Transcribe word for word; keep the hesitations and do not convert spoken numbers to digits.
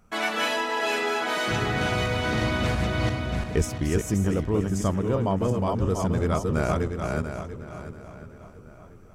S B S Sinhala programme සමග මම මාධුර සෙනවිරත්න